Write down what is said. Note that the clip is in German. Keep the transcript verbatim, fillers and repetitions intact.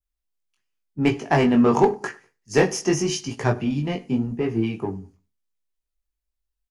Mit einem Ruck setzte sich die Kabine in Bewegung.